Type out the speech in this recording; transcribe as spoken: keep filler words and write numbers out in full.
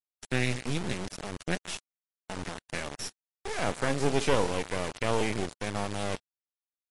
evenings on Twitch on Dark Tales. Yeah, friends of the show, like uh, Kelly, who's been on uh,